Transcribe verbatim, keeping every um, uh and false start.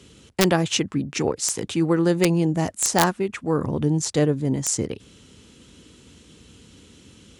And I should rejoice that you were living in that savage world instead of in a city.